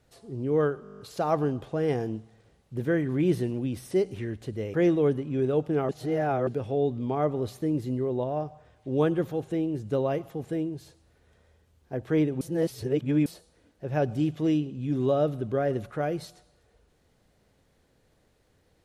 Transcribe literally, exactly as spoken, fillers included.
In your sovereign plan, the very reason we sit here today. Pray, Lord, that you would open our eyes or behold marvelous things in your law, wonderful things, delightful things. I pray that witness that you of how deeply you love the bride of Christ.